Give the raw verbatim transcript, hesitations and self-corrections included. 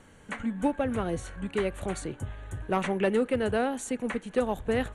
Le plus beau palmarès du kayak français. L'argent glané au Canada, ses compétiteurs hors pair